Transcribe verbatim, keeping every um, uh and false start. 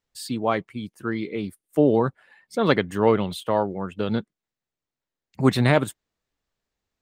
C Y P three A four. Sounds like a droid on Star Wars, doesn't it? Which inhabits